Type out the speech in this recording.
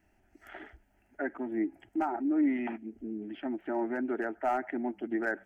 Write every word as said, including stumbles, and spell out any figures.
È così, ma noi diciamo stiamo vivendo realtà anche molto diverse